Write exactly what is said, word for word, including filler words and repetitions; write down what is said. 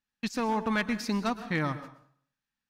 It's an automatic sync up here.